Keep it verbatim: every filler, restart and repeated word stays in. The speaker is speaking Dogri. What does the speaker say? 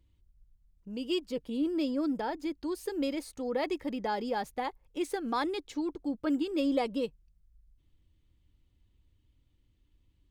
मिगी जकीन नेईं होंदा जे तुस मेरे स्टोरै दी खरीदारी आस्तै इस मान्य छूट कूपन गी नेईं लैगे।